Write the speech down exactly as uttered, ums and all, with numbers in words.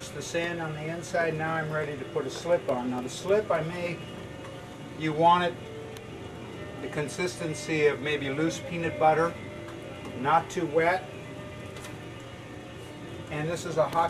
The sand on the inside. Now I'm ready to put a slip on. Now the slip I make, you want it the consistency of maybe loose peanut butter, not too wet. And this is a hot